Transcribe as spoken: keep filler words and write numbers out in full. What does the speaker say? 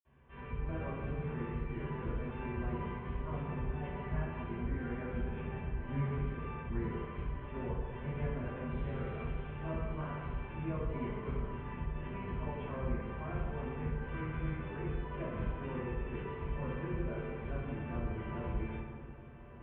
or visit us at w w w